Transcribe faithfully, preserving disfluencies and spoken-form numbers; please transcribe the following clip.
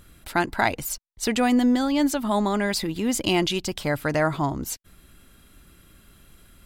upfront price. So join the millions of homeowners who use Angie to care for their homes.